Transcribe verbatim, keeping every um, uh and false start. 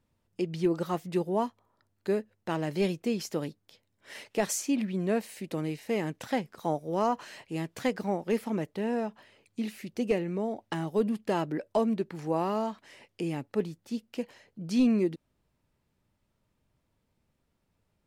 et biographe du roi que par la vérité historique. Car si Louis neuf fut en effet un très grand roi et un très grand réformateur, il fut également un redoutable homme de pouvoir et un politique digne de